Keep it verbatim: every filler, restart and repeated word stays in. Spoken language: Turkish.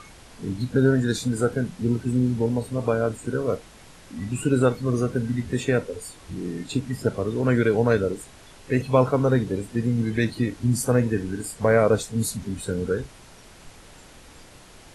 E, gitmeden önce de şimdi zaten yıllık iznimizin dolmasına bayağı bir süre var. Bu süre zarfında da zaten birlikte şey yaparız. E, checklist yaparız. Ona göre onaylarız. Belki Balkanlara gideriz. Dediğim gibi belki Hindistan'a gidebiliriz. Bayağı araştırmışsın çünkü sen orayı.